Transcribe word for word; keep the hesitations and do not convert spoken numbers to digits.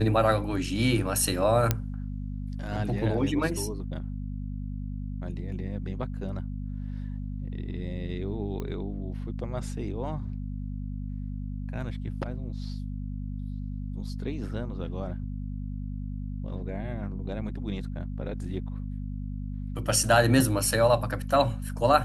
Em Maragogi, Maceió. É Ah, um ali pouco é, ali é longe, mas gostoso, cara. Ali, ali é bem bacana. É, eu, eu fui pra Maceió, cara, acho que faz uns, uns três anos agora. O lugar, o lugar é muito bonito, cara. Paradisíaco. foi pra cidade mesmo, Maceió, lá pra capital. Ficou lá?